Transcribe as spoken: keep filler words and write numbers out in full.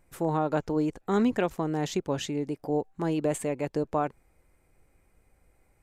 hallgatóit, a mikrofonnál Sipos Ildikó, mai beszélgető part.